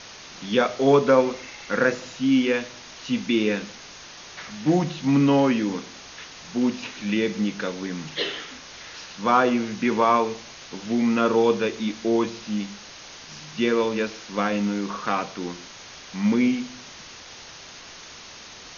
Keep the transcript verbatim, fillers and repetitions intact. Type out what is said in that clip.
Я отдал, Россия, тебе, будь мною, будь хлебниковым. Сваи вбивал в ум народа и оси, сделал я свайную хату. Мы